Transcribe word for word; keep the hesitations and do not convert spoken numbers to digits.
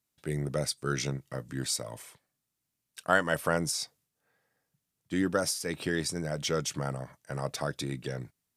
being the best version of yourself. All right, my friends, do your best, stay curious and not judgmental, and I'll talk to you again